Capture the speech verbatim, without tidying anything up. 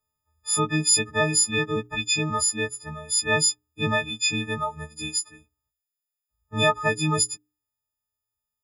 В суде всегда исследуют причинно-следственную связь и наличие виновных действий. Необходимость